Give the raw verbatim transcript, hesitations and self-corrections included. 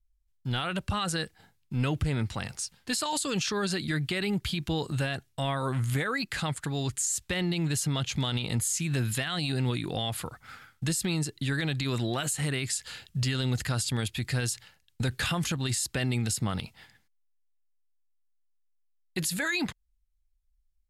not a deposit, no payment plans. This also ensures that you're getting people that are very comfortable with spending this much money and see the value in what you offer. This means you're going to deal with less headaches dealing with customers because they're comfortably spending this money. It's very important.